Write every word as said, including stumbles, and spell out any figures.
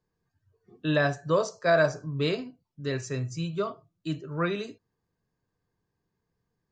las dos caras B del sencillo It Really